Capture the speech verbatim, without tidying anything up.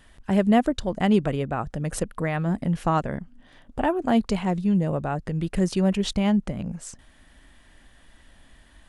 I have never told anybody about them except Grandma and Father, but I would like to have you know about them because you understand things.